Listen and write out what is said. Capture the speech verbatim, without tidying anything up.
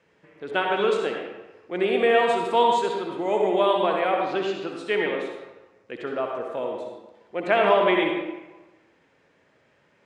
has not been listening. When the emails and phone systems were overwhelmed by the opposition to the stimulus, they turned off their phones. When town hall meeting